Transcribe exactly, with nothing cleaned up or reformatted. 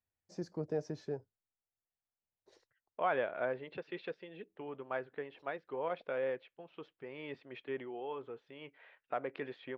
Vocês curtem assistir? Olha, a gente assiste assim de tudo, mas o que a gente mais gosta é tipo um suspense misterioso, assim, sabe aqueles filmes